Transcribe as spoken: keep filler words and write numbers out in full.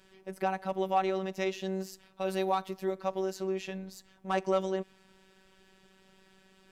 It's got a couple of audio limitations. Jose walked you through a couple of solutions. Mic level in